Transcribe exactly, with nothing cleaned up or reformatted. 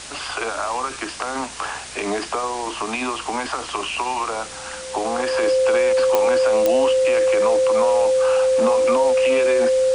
Ahora que están en Estados Unidos con esa zozobra, con ese estrés, con esa angustia que no, no, no, no quieren